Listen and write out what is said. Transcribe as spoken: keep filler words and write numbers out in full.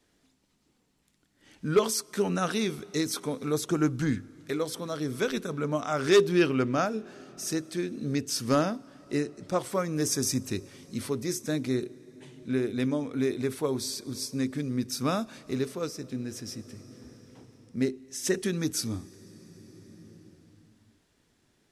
Lorsqu'on arrive, et lorsque le but, et lorsqu'on arrive véritablement à réduire le mal, c'est une mitzvah et parfois une nécessité. Il faut distinguer les, les, les, les fois où, où ce n'est qu'une mitzvah et les fois où c'est une nécessité. Mais c'est une mitzvah.